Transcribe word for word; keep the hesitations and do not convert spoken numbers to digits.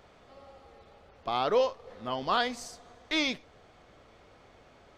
Parou, não mais. E